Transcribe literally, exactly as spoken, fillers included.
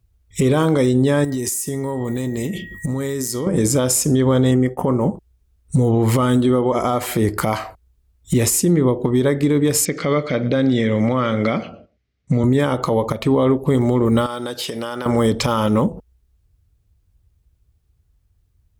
era nga y'ennyanja esinga obunene mu ezo ezaasimibwa n'emikono mu buvanjuba bwa Afrika. Yasiimibwa ku biragiro bya Ssekabaka Daniel Mwanga mu myaka wakati wa lukumi mu lunaana kinaana mu etaano